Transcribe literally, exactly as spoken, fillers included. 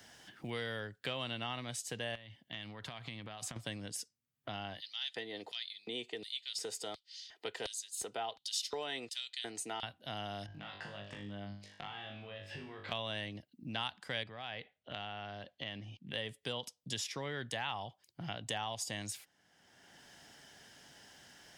we're going anonymous today, and we're talking about something that's, uh, in my opinion, quite unique in the ecosystem because it's about destroying tokens, not uh, not collecting them. I am with who we're calling Not Craig Wright, uh, and they've built Destroyer DAO. Uh, DAO stands for